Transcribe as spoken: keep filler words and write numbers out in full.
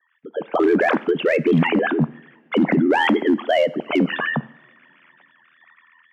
The phonograph was right behind them and could run and play at the same time.